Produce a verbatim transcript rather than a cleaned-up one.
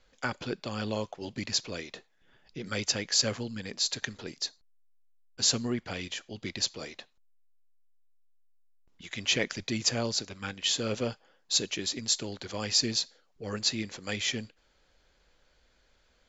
Applet dialog will be displayed. It may take several minutes to complete. A summary page will be displayed. You can check the details of the managed server, such as installed devices, warranty information,